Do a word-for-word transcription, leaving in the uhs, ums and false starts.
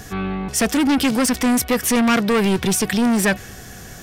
Сотрудники госавтоинспекции Мордовии пресекли незаконные